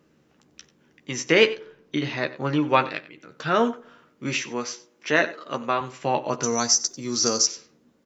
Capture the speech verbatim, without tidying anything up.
Instead, it had only one admin account, which was shared among four authorized users.